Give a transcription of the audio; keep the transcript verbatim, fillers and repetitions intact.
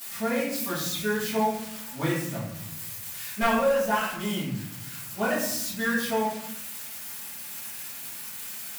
Prays for spiritual wisdom. Now, what does that mean? What is spiritual